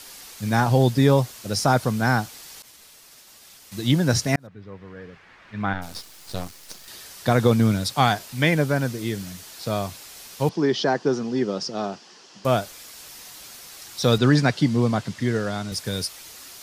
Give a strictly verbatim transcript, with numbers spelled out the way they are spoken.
in that whole deal. But aside from that, the, even the stand-up is overrated in my eyes. So, got to go Nunes. All right, main event of the evening. So, hopefully Shaq doesn't leave us. Uh, but, so the reason I keep moving my computer around is because